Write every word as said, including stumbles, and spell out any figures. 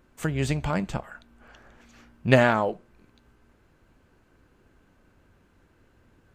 for using pine tar. Now,